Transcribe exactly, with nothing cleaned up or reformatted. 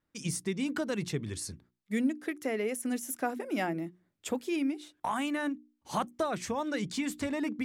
İstediğin kadar içebilirsin. Günlük kırk T L'ye sınırsız kahve mi yani? Çok iyiymiş. Aynen. Hatta şu anda iki yüz T L'lik bir